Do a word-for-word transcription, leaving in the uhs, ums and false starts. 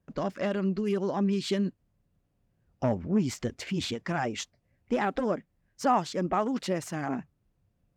of er een duel om je of wist het visje krijgt. Theater, zoals een baluchesa.